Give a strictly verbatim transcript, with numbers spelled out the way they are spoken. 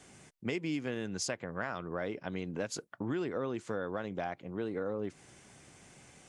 maybe even in the second round, right? I mean, that's really early for a running back and really early